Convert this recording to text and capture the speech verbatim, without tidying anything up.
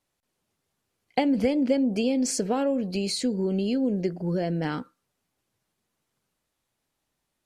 Amdan d amedya n ṣṣber ur d-yessugun yiwen deg ugama.